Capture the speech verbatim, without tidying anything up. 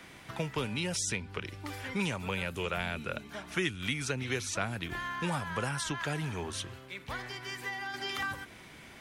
Companhia sempre. Minha mãe adorada, feliz aniversário. Um abraço carinhoso.